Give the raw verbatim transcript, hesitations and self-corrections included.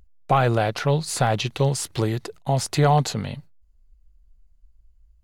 bilateral sagittal split osteotomy.